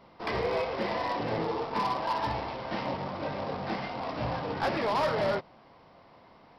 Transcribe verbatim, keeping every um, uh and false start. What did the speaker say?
I think harder.